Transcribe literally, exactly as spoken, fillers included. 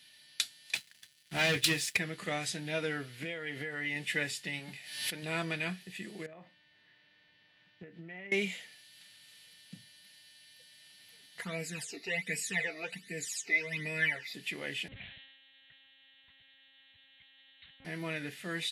I've just come across another very, very interesting phenomena, if you will, that may cause us to take a second look at this Daily Miner situation. I'm one of the first